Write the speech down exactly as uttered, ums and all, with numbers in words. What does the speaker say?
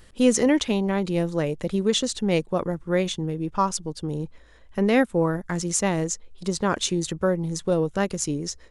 He has entertained an idea of late that he wishes to make what reparation may be possible to me, and therefore, as he says, he does not choose to burden his will with legacies,